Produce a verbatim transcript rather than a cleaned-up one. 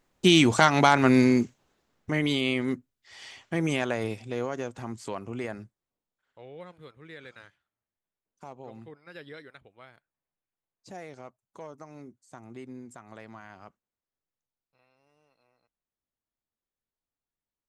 ที่อยู่ข้างบ้านมันไม่มีไม่มีอะไรเลยว่าจะทำสวนทุเรียนโอ้ทำสวนทุเรียนเลยนะครับผมลงทุนน่าจะเยอะอยู่นะผมว่าใช่ครับก็ต้องสั่งดินสั่งอะไรมาครับอืมอืม